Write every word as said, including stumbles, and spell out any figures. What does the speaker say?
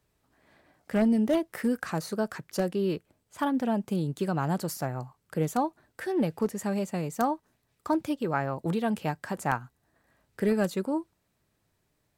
그랬는데 그 가수가 갑자기 사람들한테 인기가 많아졌어요. 그래서 큰 레코드사 회사에서 컨택이 와요. 우리랑 계약하자. 그래가지고